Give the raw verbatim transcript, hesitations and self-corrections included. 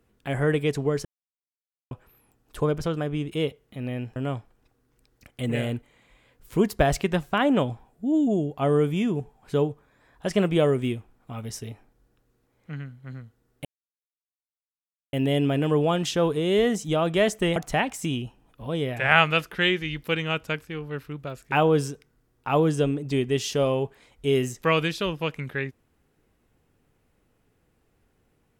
I heard it gets worse. twelve episodes might be it. And then, I don't know. And yeah. then, Fruits Basket, the final. Ooh, our review. So, that's going to be our review, obviously. Mm-hmm, mm-hmm. And then, my number one show is, y'all guessed it, Odd Taxi. Oh, yeah. Damn, that's crazy. You putting Odd Taxi over Fruit Basket. I was, I was, um, dude, this show is... Bro, this show is fucking crazy.